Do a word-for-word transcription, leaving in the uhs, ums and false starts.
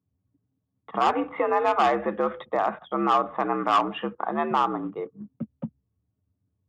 Traditionellerweise durfte der Astronaut seinem Raumschiff einen Namen geben.